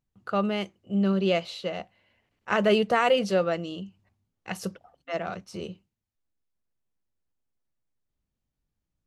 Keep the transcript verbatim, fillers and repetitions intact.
Come non riesce ad aiutare i giovani a sopravvivere oggi?